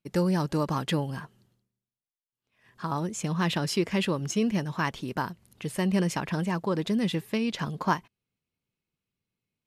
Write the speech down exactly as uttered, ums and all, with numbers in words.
都要多保重啊。好，闲话少叙，开始我们今天的话题吧。这三天的小长假过得真的是非常快。